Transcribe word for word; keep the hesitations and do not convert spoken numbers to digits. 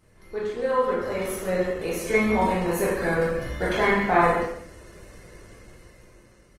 which we'll replace with a string holding the zip code returned by